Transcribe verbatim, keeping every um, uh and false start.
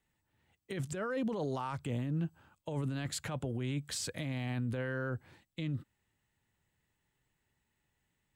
if they're able to lock in over the next couple weeks and they're in